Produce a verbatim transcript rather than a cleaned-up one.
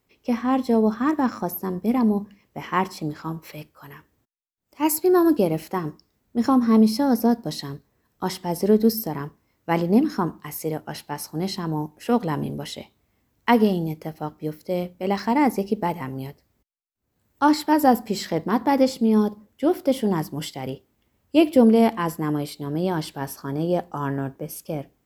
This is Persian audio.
که هر جا و هر وقت خواستم برم و به هر چی میخوام فکر کنم. تصمیممو گرفتم. میخوام همیشه آزاد باشم. آشپزی رو دوست دارم ولی نمیخوام اسیر آشپزخونه شم و شغلم این باشه. اگه این اتفاق بیفته بالاخره از یکی بدم میاد. آشپز از پیشخدمت بدش میاد، جفتشون از مشتری. یک جمله از نمایشنامه آشپزخانه آرنولد بسکر